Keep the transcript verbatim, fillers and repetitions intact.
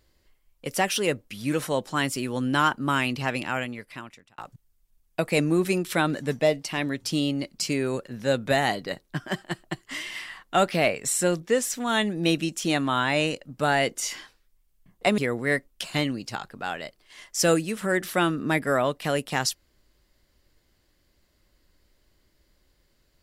It's actually a beautiful appliance that you will not mind having out on your countertop. Okay, moving from the bedtime routine to the bed. Okay, so this one may be T M I, but I'm here. Where can we talk about it? So you've heard from my girl, Kelly Casper.